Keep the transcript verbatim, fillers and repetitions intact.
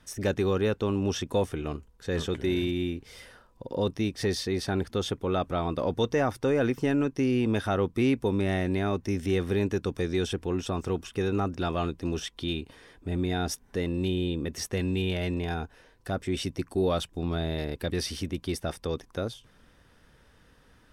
στην κατηγορία των μουσικόφιλων. Ξέρεις okay. ότι, ότι ξέρεις, είσαι ανοιχτός σε πολλά πράγματα. Οπότε αυτό η αλήθεια είναι ότι με χαροποιεί υπό μια έννοια ότι διευρύνεται το πεδίο σε πολλούς ανθρώπους και δεν αντιλαμβάνονται τη μουσική με, μια στενή, με τη στενή έννοια κάποιου ηχητικού, ας πούμε, κάποιας ηχητικής ταυτότητας.